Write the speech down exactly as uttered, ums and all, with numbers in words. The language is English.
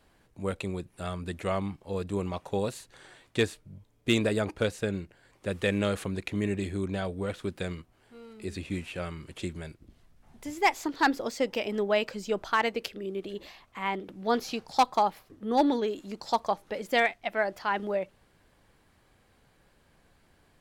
working with um, the drum or doing my course, just being that young person that they know from the community who now works with them mm. is a huge um, achievement. Does that sometimes also get in the way because you're part of the community, and once you clock off, normally you clock off, but is there ever a time where